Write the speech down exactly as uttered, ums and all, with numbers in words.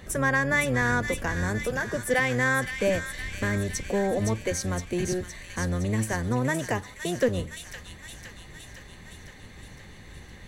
つまらないなとかなんとなく辛いなって毎日こう思ってしまっているあの皆さんの何かヒントに